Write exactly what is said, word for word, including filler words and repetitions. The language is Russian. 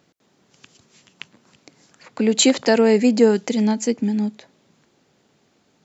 включи второе видео тринадцать минут